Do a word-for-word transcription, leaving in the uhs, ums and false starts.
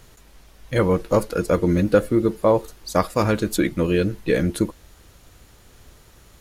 Er wird oft als Argument dafür gebraucht, Sachverhalte zu ignorieren, die einem zukommen.